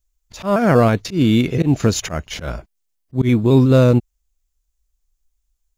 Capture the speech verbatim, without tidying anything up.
entire I T infrastructure. We will learn